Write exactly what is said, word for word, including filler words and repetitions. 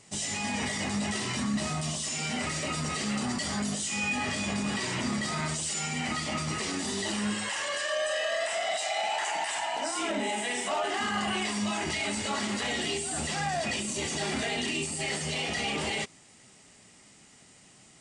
Siete volare, forti sono bellissime, e siete bellissime.